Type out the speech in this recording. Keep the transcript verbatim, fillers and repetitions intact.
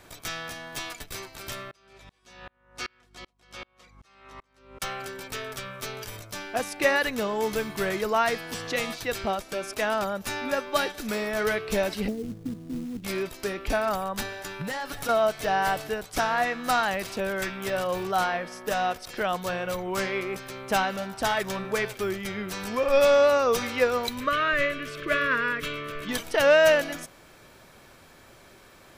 As getting old and grey, your life has changed, your past has gone. You avoid the mirror cause you hate the food you've become. Never thought that the time might turn, your life starts crumbling away. Time and tide won't wait for you. Whoa, your mind is cracked, you turn